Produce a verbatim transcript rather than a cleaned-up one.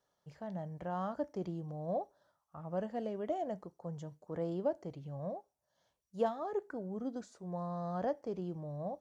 மிக நன்றாக தெரியுமோ அவர்களை விட எனக்கு கொஞ்சம் குறைவாக தெரியும். யாருக்கு உருது சுமாராக தெரியுமோ